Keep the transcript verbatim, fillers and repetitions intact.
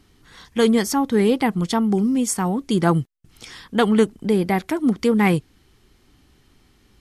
Lợi nhuận sau thuế đạt một trăm bốn mươi sáu tỷ đồng. Động lực để đạt các mục tiêu này